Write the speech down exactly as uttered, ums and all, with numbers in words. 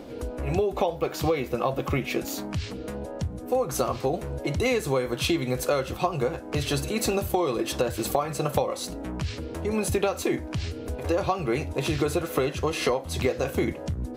in more complex ways than other creatures. For example, a deer's way of achieving its urge of hunger is just eating the foliage that it finds in a forest. Humans do that too. If they're hungry, they should go to the fridge or shop to get their food.